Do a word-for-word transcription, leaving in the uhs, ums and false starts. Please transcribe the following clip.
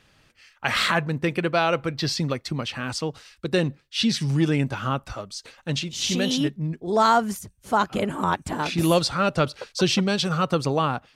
I had been thinking about it, but it just seemed like too much hassle. But then she's really into hot tubs. And she, she, she mentioned it. loves fucking hot tubs. She loves hot tubs. So she mentioned hot tubs a lot.